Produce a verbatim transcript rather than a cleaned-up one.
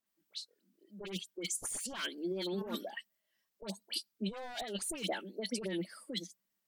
brittisk slang genomgående. Och jag älskar ju den. Jag tycker den är skit